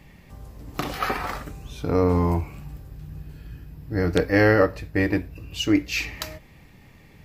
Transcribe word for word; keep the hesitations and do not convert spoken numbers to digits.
So we have the air activated switch.